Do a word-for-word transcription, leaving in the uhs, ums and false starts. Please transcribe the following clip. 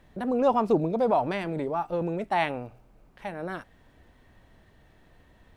ถ้ามึงเลือกความสุขมึงก็ไปบอกแม่มึงดิว่าเออมึงไม่แต่งแค่นั้นอะ